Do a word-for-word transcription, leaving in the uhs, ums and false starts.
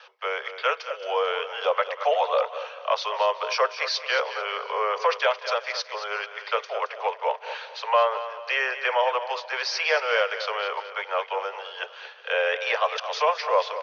ytterligare två nya vertikaler. Alltså man har kört fiske och nu, först jakt, sen fiske och nu är det ytterligare två vertikaler på gång. Så man, det, det man håller på, det vi ser nu är liksom uppbyggnad av en ny eh, e-handelskoncern, tror jag, som